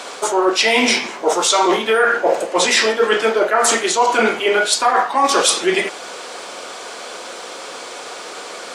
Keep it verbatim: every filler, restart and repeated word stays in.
for a change or for some leader or opposition leader within the country is often in a stark contrast with the